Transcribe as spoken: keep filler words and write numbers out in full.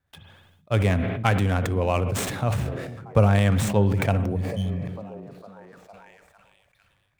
Again, I do not do a lot of this stuff, but I am slowly kind of working